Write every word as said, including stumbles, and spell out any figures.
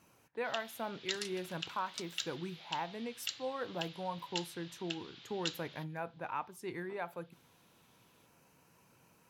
There are some areas and pockets that we haven't explored, like going closer to, towards like another the opposite area. I feel like